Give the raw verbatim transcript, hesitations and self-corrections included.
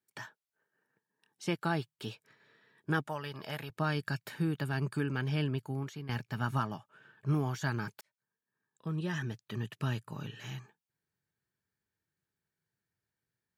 vettä. Se kaikki, Napolin eri paikat, hyytävän kylmän helmikuun sinertävä valo, nuo sanat, on jähmettynyt paikoilleen.